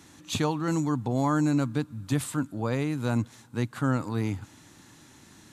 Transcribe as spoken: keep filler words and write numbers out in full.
children were born in a bit different way than they currently